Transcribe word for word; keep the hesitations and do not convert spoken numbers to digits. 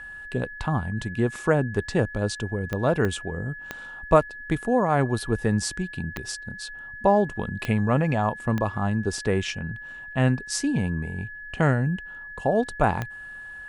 get time to give Fred the tip as to where the letters were, but before I was within speaking distance, Baldwin came running out from behind the station, and, seeing me, turned, called back,